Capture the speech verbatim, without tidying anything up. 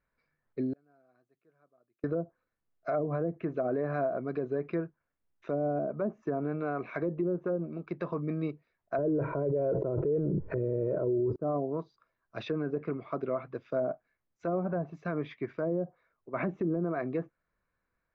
اللي انا هذاكرها بعد كده، او هركز عليها اما اجي اذاكر. فبس يعني انا الحاجات دي مثلا ممكن تاخد مني اقل حاجه ساعتين آه، او ساعه ونص عشان اذاكر محاضره واحده. فساعه واحده حاسسها مش كفايه، وبحس ان انا ما انجزتش